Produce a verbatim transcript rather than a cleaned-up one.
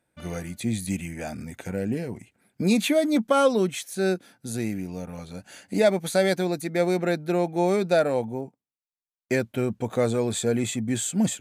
Говорите с деревянной королевой. «Ничего не получится», — заявила Роза. «Я бы посоветовала тебе выбрать другую дорогу». Это показалось Алисе бессмысленным.